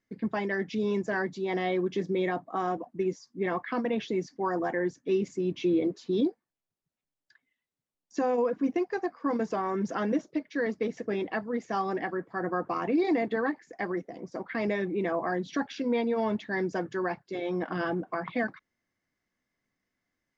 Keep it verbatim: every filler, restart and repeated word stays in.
we can find our genes and our D N A, which is made up of these, you know, a combination of these four letters, A, C, G, and T. So if we think of the chromosomes, on this picture is basically in every cell in every part of our body, and it directs everything. So kind of, you know, our instruction manual in terms of directing um, our hair